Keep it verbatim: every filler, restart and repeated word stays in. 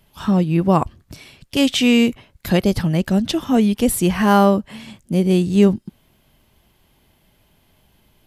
賀語喎。記住，佢哋同你講祝賀語嘅時候，你哋要